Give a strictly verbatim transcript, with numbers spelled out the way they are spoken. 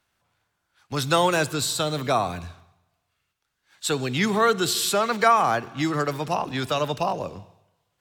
was known as the Son of God. So when you heard the Son of God, you had heard of Apollo. You thought of Apollo.